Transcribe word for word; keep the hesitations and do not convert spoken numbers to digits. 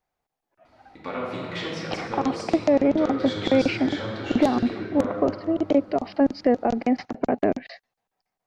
I parownik ksiądz Jacek Dąbrowski. Rok tysiąc dziewięćset sześćdziesiąty szósty. John would portray the offensive against the brothers.